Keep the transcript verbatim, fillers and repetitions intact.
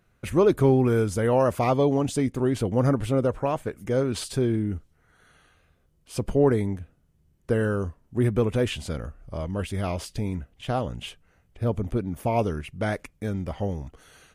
What's really cool is they are a five oh one c three, so one hundred percent of their profit goes to supporting their rehabilitation center, uh, Mercy House Teen Challenge, helping putting fathers back in the home.